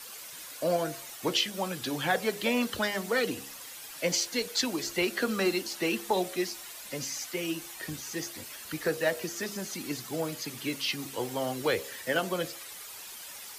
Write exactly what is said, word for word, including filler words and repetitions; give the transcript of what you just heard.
on what you want to do. Have your game plan ready and stick to it. Stay committed, stay focused, and stay consistent, because that consistency is going to get you a long way. And I'm going to